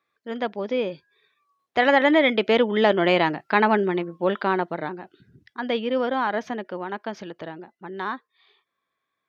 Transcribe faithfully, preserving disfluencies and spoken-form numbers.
இருந்தபோது தட தடன்னு ரெண்டு பேர் உள்ளே நுழையிறாங்க. கணவன் மனைவி போல் காணப்படுறாங்க. அந்த இருவரும் அரசனுக்கு வணக்கம் செலுத்துகிறாங்க. மன்னா,